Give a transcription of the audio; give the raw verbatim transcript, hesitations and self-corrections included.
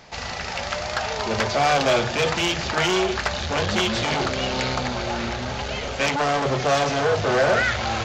with a time of fifty-three twenty-two. Big round of applause there for Eric.